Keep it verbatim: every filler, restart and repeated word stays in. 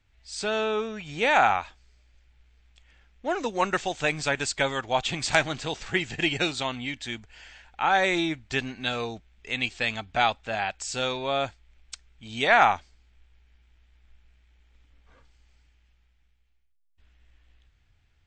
So, yeah. One of the wonderful things I discovered watching Silent Hill three videos on YouTube, I didn't know anything about that, so, uh, yeah.